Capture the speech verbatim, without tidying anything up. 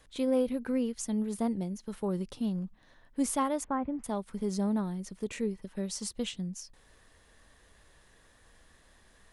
She laid her griefs and resentments before the king, who satisfied himself with his own eyes of the truth of her suspicions.